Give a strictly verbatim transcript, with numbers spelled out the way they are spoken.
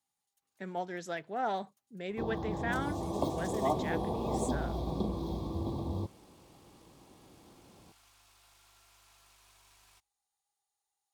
And Mulder's like, well, maybe what they found wasn't a Japanese sub.